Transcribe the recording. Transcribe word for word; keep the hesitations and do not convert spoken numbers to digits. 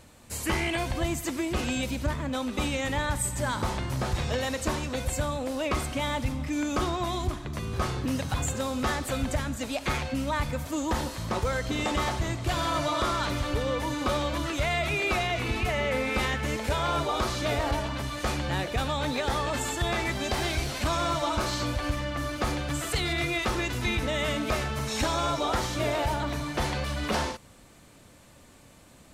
See no place to be if you plan on being a star. Let me tell you, it's always kinda cool. The boss don't mind sometimes if you're acting like a fool, working at the car wash. Oh, oh yeah, yeah, yeah, at the car wash, yeah. Now come on y'all, sing it with me. Car wash, sing it with feeling, yeah. Car wash, yeah.